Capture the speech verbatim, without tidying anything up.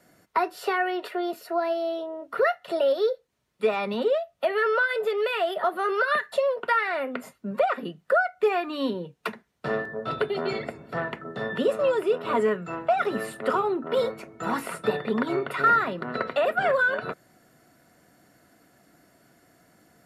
A cherry tree swaying quickly? Danny? It reminded me of a marching band. Very good, Danny. This music has a very strong beat for stepping in time. Everyone,